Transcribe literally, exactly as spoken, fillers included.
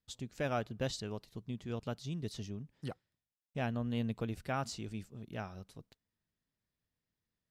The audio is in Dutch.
is natuurlijk veruit het beste wat hij tot nu toe had laten zien dit seizoen. Ja. Ja, en dan in de kwalificatie, of ja, dat wat